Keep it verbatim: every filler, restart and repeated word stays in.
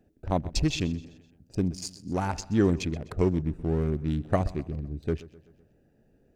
competition since last year when she got COVID before the CrossFit Games. And so she,